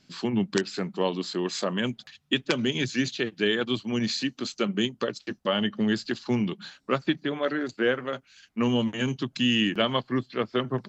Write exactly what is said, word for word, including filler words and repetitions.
fundo, um percentual do seu orçamento, e também existe a ideia dos municípios também participarem com este fundo, para se ter uma reserva no momento que dá uma frustração para a